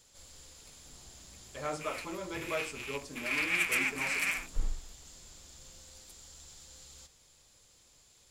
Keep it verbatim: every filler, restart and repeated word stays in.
It has about twenty-one megabytes of built-in memory, but you can also